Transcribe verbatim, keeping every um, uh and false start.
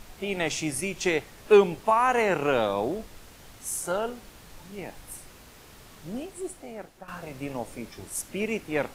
tine și zice, îmi pare rău, să-l ierți. Nu există iertare din oficiu. Spirit iertare